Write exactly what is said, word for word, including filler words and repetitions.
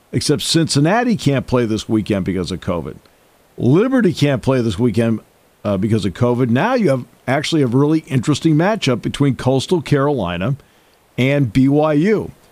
except Cincinnati can't play this weekend because of COVID. Liberty can't play this weekend uh, because of COVID. Now you have actually a really interesting matchup between Coastal Carolina and B Y U.